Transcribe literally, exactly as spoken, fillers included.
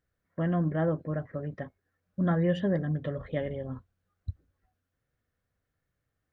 Fue nombrado por Afrodita, una diosa de la mitología griega.